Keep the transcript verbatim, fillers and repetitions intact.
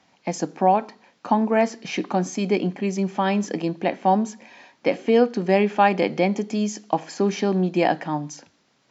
As a prod, Congress should consider increasing fines against platforms that fail to verify the identities of social media accounts.